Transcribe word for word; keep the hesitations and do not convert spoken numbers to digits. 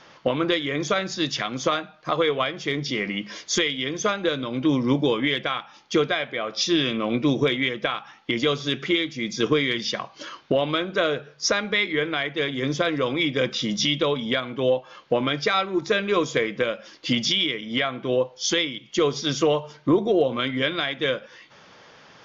我们的盐酸是强酸，它会完全解离，所以盐酸的浓度如果越大，就代表次浓度会越大，也就是 pH 值会越小。我们的三杯原来的盐酸溶液的体积都一样多，我们加入蒸馏水的体积也一样多，所以就是说，如果我们原来的